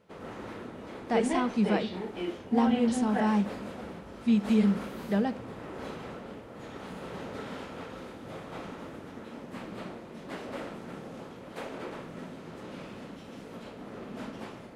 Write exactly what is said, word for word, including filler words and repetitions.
Tại sao kỳ vậy? Lam Nguyên so vai. Vì tiền, đó là...